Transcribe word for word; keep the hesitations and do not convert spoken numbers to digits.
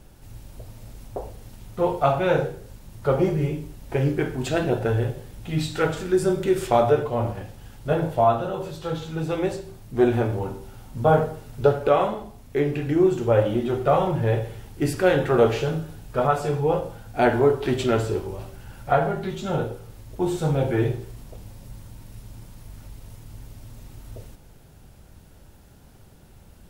तो अगर कभी भी कहीं पे पूछा जाता है कि स्ट्रक्चरलिज्म के फादर कौन है, then father of structuralism is Wilhelm wound, but the term introduced by, ये जो टर्म है इसका इंट्रोडक्शन कहां से हुआ? एडवर्ड टिचनर से हुआ। एडवर्ड टिचनर उस समय पे